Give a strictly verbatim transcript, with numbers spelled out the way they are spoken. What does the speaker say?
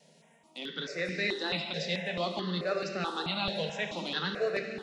El presidente, ya es presidente, lo ha comunicado esta mañana al Consejo, ganando de